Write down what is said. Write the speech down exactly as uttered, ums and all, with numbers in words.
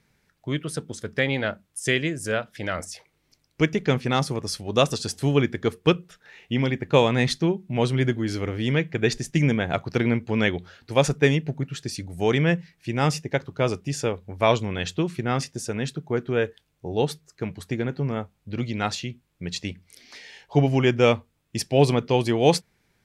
които са посветени на цели за финанси. Пътя към финансовата свобода, съществува ли такъв път? Има ли такова нещо? Можем ли да го извървиме? Къде ще стигнем, ако тръгнем по него? Това са теми, по които ще си говориме. Финансите, както каза ти, са важно нещо. Финансите са нещо, което е лост към постигането на други наши мечти. Хубаво ли е да използваме този лост?